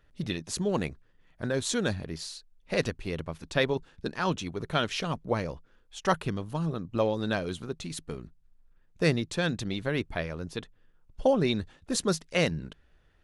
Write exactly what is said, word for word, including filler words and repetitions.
He did it this morning, and no sooner had his head appeared above the table than Algy, with a kind of sharp wail, struck him a violent blow on the nose with a teaspoon. Then he turned to me very pale and said, "Pauline, this must end."